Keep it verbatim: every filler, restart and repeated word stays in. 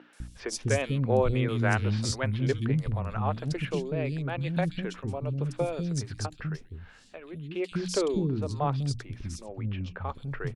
Since then, poor Niels Andersen went limping upon an artificial leg manufactured from one of the firs of his country, and which he extolled as a masterpiece of Norwegian carpentry.